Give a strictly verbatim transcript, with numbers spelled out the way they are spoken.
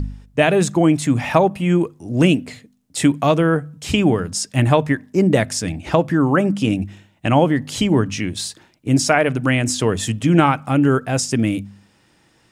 That is going to help you link to other keywords and help your indexing, help your ranking, and all of your keyword juice inside of the brand story. So do not underestimate